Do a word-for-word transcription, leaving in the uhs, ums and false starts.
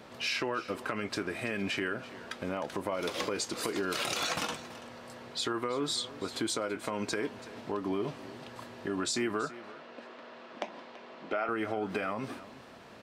short of coming to the hinge here, and that will provide a place to put your servos with two-sided foam tape or glue, your receiver, battery hold down,